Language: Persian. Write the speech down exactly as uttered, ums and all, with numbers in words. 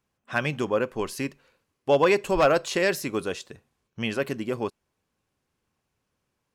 حمید دوباره پرسید بابای تو برات چه ارثی گذاشته؟ میرزا که دیگه حوصله